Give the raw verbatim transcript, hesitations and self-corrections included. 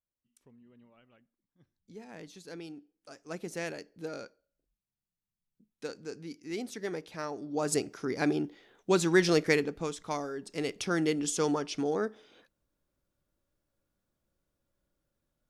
from you and your wife? Like, yeah, it's just, I mean, like, like I said, I, the, the, the, the, the Instagram account wasn't created. I mean, was originally created to post cards, and it turned into so much more.